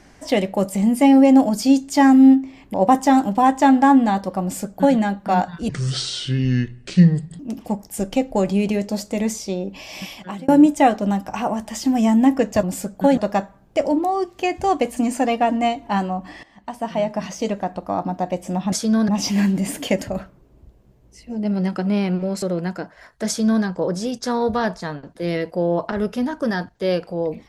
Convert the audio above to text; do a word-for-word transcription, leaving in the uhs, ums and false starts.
私よりこう全然上のおじいちゃん、おばちゃん、おばあちゃんランナーとかもすっごいなんか、い武士、筋骨結構隆々としてるし、あれを見ちゃうとなんか、あ、私もやんなくっちゃもうすっごいとかって思うけど、別にそれがね、あの、朝早く走るかとかはまた別の話の話なんですけど。そうでもなんかね、もうそろなんか私のなんかおじいちゃんおばあちゃんってこう歩けなくなってこう